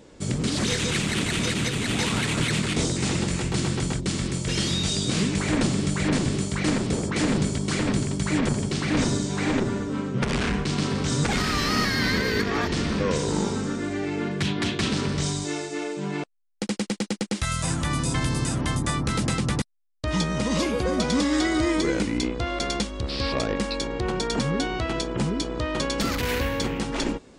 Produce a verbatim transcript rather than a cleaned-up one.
Ready, fight.